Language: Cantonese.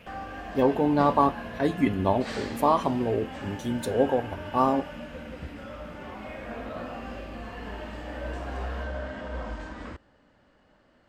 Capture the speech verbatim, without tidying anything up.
有個亞伯喺元朗豪花磡路唔見左個銀包